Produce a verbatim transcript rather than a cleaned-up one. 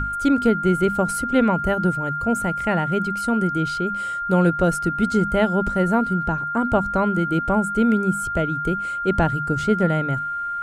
estime que des efforts supplémentaires devront être consacrés à la réduction des déchets, dont le poste budgétaire représente une part importante des dépenses des municipalités et par ricochet de la M R C.